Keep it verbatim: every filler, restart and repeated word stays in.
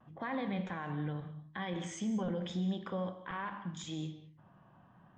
Quale metallo ha il simbolo chimico A G?